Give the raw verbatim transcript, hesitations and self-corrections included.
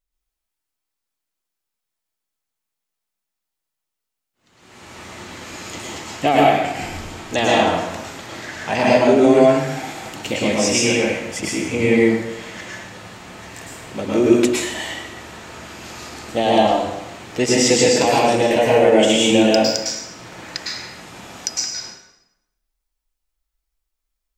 Alright, now I have my boot on. Can't really see it. See here, my boot. Now, this is just a composite cover I sheet up.